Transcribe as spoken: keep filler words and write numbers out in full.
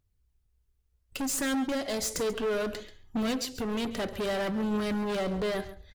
ki Zambia Estate Road, ng'wec pi mita pyera abungwen wi adek